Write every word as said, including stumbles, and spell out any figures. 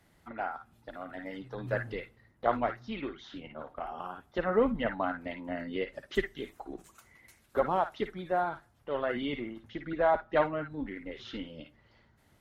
ဟုတ်လားကျွန်တော်နိုင်ငံရေးသုံးသပ်တဲ့ကြောင့်မှကြည့်လို့ရှိရင်တော့ကကျွန်တော်တို့မြန်မာနိုင်ငံရဲ့အဖြစ်အပျက်ကိုကမ္ဘာဖြစ်ပြီးသားတော်လှန်ရေးတွေဖြစ်ပြီးသားပြောင်းလဲမှုတွေနဲ့ရှင်